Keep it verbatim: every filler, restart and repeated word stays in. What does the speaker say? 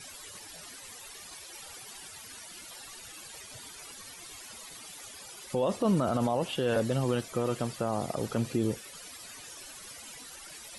هو اصلا انا ما اعرفش بينها وبين القاهره كام ساعه او كام كيلو.